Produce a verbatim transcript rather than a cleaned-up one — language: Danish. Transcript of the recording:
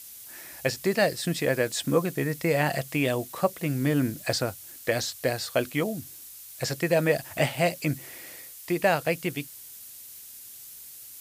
Altså det, der synes jeg, der er det smukke ved det, det er, at det er jo kobling mellem altså, deres, deres religion. Altså det der med at have en... Det, der er rigtig vigtigt,